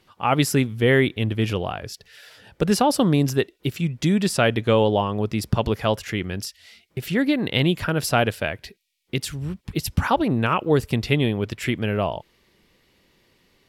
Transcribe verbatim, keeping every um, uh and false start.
Obviously, very individualized. But this also means that if you do decide to go along with these public health treatments, if you're getting any kind of side effect, it's it's probably not worth continuing with the treatment at all.